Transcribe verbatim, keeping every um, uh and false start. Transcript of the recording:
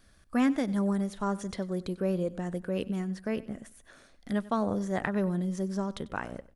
Grant that no one is positively degraded by the great man's greatness, and it follows that everyone is exalted by it.